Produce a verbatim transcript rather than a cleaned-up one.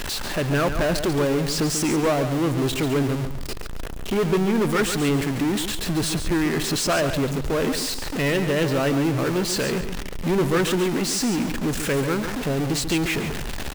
had now passed away since the arrival of Mister Wyndham. He had been universally introduced to the superior society of the place, and, as I need hardly say, universally received with favor and distinction.